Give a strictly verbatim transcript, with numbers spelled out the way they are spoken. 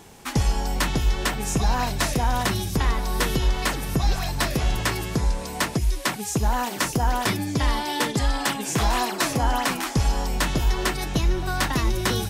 Slide, slide, slide, slide, slide, slide, slide.